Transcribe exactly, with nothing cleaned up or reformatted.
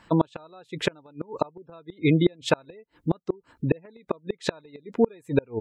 ತಮ್ಮ ಶಾಲಾ ಶಿಕ್ಷಣವನ್ನು ಅಬುಧಾಬಿ ಇಂಡಿಯನ್ ಶಾಲೆ ಮತ್ತು ದೆಹಲಿ ಪಬ್ಲಿಕ್ ಶಾಲೆಯಲ್ಲಿ ಪೂರೈಸಿದರು.